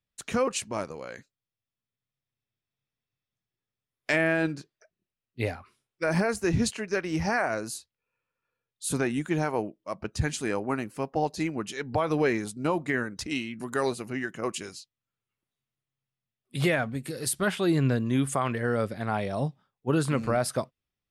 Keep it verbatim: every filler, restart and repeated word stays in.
coach, by the way. And yeah, that has the history that he has, so that you could have a, a potentially a winning football team, which, by the way, is no guarantee, regardless of who your coach is. Yeah, because especially in the newfound era of N I L, what does Nebraska